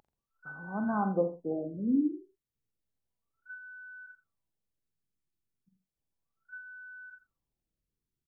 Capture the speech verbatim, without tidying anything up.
そうなんですよね。